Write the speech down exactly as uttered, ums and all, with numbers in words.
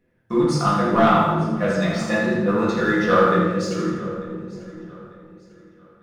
Boots on the Ground has an extended military jargon history.